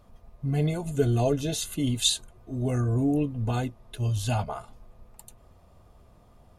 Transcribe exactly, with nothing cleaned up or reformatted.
Many of the largest fiefs were ruled by Tozama.